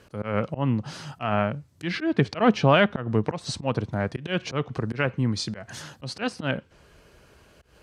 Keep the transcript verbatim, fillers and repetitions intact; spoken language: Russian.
Он а, бежит, и второй человек как бы просто смотрит на это и дает человеку пробежать мимо себя. Но, соответственно,